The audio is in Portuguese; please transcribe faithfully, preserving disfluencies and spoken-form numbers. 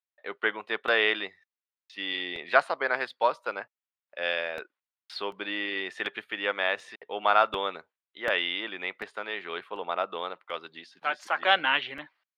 eu perguntei pra ele se, já sabendo a resposta, né, eh, sobre se ele preferia Messi ou Maradona. E aí ele nem pestanejou e falou Maradona por causa disso, Tá de disso, disso. sacanagem, né?